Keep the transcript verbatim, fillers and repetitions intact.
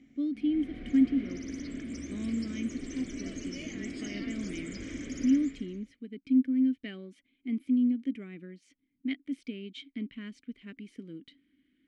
Full teams of twenty yokes, long lines of pack horses led by a bell mare, mule teams with a tinkling of bells and singing of the drivers, met the stage and passed with happy salute.